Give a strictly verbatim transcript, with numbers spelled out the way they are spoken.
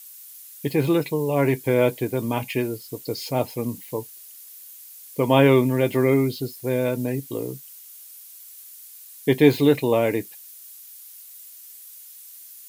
It is little I repair to the matches of the saffron folk, though my own red roses there may blow. It is little I repair.